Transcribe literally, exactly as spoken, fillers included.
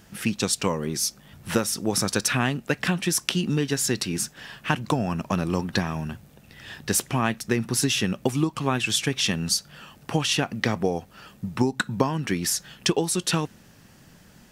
feature stories. This was at a time the country's key major cities had gone on a lockdown. Despite the imposition of localized restrictions, Portia Gabor broke boundaries to also tell